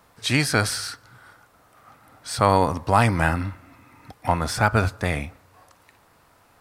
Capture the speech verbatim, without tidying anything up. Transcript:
Jesus saw the blind man on the Sabbath day.